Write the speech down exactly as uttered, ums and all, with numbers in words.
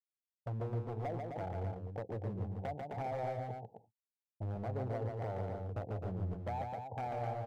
And there was a lifestyle that was in the front tower, and another lifestyle that was in the back tower,